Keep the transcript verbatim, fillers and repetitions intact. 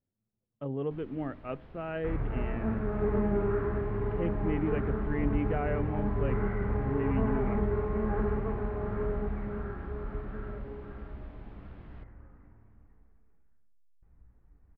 a little bit more upside and take maybe like a three and D guy almost, like maybe, you know,